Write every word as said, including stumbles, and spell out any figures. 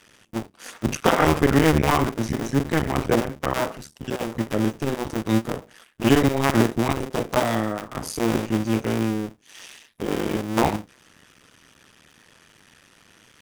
En tout cas, entre lui et moi, je, je ne témoignerai même pas tout ce qui est brutalité et autres. Donc, lui et moi, avec moi, n'était pas assez, je dirais, euh, bon.